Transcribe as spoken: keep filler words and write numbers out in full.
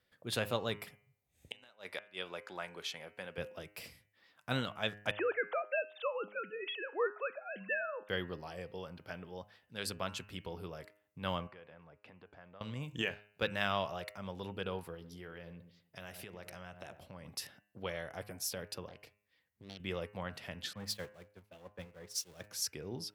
which I felt like in that like idea of like languishing, I've been a bit like I don't know. I've, I feel like I've got that solid foundation at work, like I know, very reliable and dependable. And there's a bunch of people who like know I'm good and like can depend on me. Yeah. But now like I'm a little bit over a year in, and I feel like I'm at that point where I can start to like maybe like more intentionally start like developing very select skills